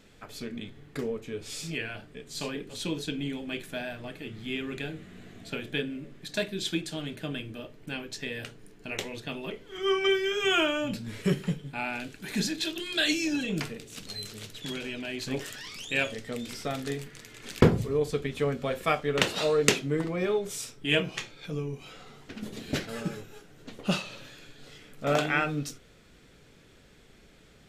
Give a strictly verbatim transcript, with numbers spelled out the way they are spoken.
absolutely gorgeous. Yeah. It's, so it's, I saw this at New York Make Fair like a year ago. So it's been it's taken a sweet time in coming, but now it's here, and everyone's kind of like, oh my god, and because it's just amazing. It's amazing. It's really amazing. Oh, yeah. Here comes Sandy. We'll also be joined by fabulous orange moon wheels. Yep. Oh, hello. Hello. uh, um, and